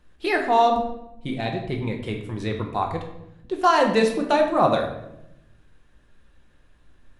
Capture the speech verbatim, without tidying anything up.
Here, Hob, he added, taking a cake from his apron pocket, divide this with thy brother.